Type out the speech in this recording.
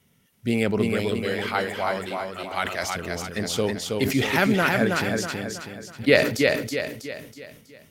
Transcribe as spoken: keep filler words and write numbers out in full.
being able to being bring able to a very high quality, quality podcast to everyone. And so, and so if you have not had a chance, chance, chance yet, yet, yet, yet, yet,